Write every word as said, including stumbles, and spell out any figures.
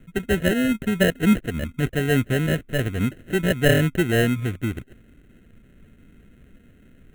It was owing to that instrument Mister Lincoln, as President, should have learned to learn his duties.